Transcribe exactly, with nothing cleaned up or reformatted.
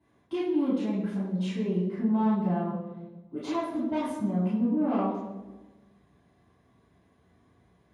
Give me a drink from the tree Kumongo, which has the best milk in the world."